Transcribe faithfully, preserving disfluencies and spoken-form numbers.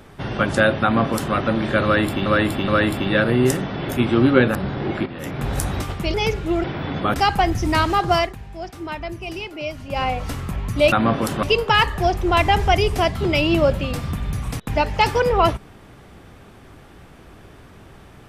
पंचायतनामा postmortem की कार्रवाई की कार्रवाई की जा रही है कि जो भी वैधा वो की जाएगी। फिलहाल इस भ्रूण का पंचनामा पर पोस्टमार्टम के लिए भेज दिया है, लेकिन बात पोस्टमार्टम पर ही खत्म नहीं होती जब तक उन